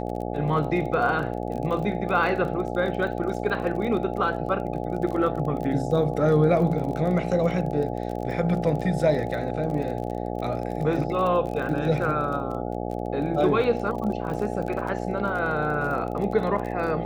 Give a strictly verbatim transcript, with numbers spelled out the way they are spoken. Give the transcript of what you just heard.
المالديف بقى المالديف دي بقى عايزه فلوس، فاهم؟ شويه فلوس كده حلوين وتطلع تفرتك الفلوس دي كلها في المالديف. بالظبط ايوه. لا وكمان محتاجه واحد بيحب التنطيط زيك يعني، فاهم؟ بالظبط يعني انت دبي الصراحه مش حاسسها كده، حاسس ان انا ممكن اروح